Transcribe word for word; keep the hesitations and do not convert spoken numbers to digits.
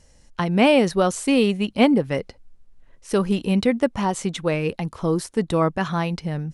I may as well see the end of it. So he entered the passageway and closed the door behind him.